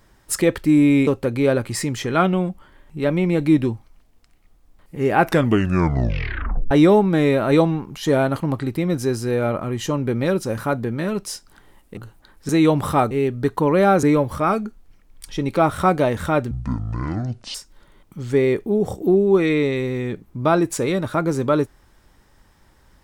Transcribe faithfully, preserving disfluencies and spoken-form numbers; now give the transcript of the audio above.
סקפטי תגיע לכיסים שלנו, ימים יגידו. עד כאן בעניין. היום, היום שאנחנו מקליטים את זה, זה הראשון במרץ, האחד במרץ, זה יום חג. בקוריאה זה יום חג, שנקרא חג האחד במרץ, והוא הוא, בא לציין, החג הזה בא לציין,